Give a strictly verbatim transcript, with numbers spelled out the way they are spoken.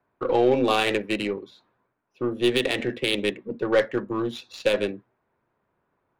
her own line of videos through Vivid Entertainment with director Bruce Seven.